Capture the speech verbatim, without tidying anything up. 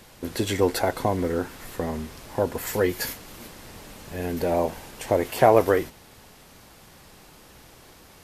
a digital tachometer from Harbor Freight, and I'll try to calibrate